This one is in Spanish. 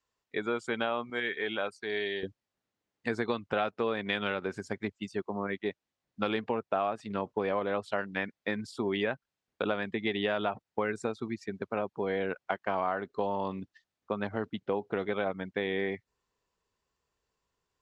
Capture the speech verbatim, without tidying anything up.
Esa escena donde él hace ese contrato de Nen, ¿verdad? De ese sacrificio, como de que no le importaba si no podía volver a usar Nen en su vida, solamente quería la fuerza suficiente para poder acabar con, con Neferpitou. Creo que realmente